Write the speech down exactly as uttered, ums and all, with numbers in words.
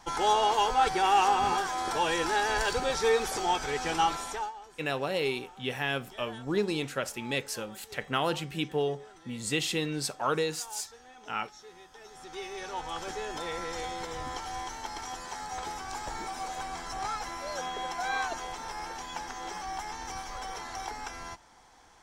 In L A, you have a really interesting mix of technology people, musicians, artists. Uh,